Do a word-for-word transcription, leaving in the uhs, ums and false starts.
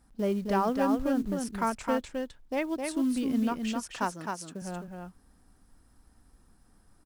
Lady Dalrymple and Miss Carteret, they would they soon be innoxious cousins, cousins to her. To her.